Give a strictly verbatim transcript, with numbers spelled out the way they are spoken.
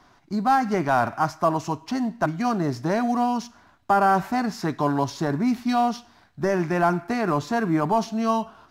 y va a llegar hasta los ochenta millones de euros para hacerse con los servicios del delantero serbio-bosnio